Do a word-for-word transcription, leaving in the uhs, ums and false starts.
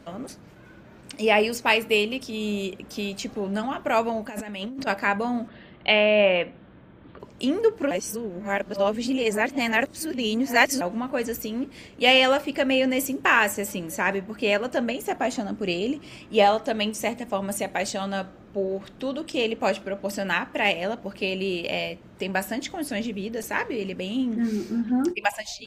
anos. E aí os pais dele, que, que tipo, não aprovam o casamento, acabam é, indo pro alguma coisa assim. E aí ela fica meio nesse impasse, assim, sabe? Porque ela também se apaixona por ele. E ela também, de certa forma, se apaixona por tudo que ele pode proporcionar pra ela. Porque ele é, tem bastante condições de vida, sabe? Ele é bem... Uhum. Tem bastante